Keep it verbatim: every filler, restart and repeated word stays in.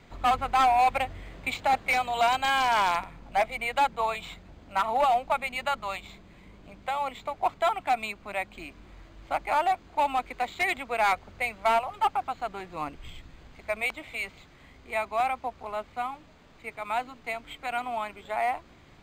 por causa da obra que está tendo lá na, na Avenida dois, na Rua um com a Avenida dois. Então eles estão cortando o caminho por aqui. Só que olha como aqui está cheio de buraco, tem vala, não dá para passar dois ônibus. Fica meio difícil. E agora a população fica mais um tempo esperando o ônibus. Já é